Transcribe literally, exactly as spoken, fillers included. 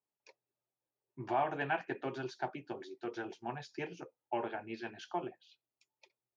Va ordenar que tots els capítols i tots els monestirs organitzen escoles.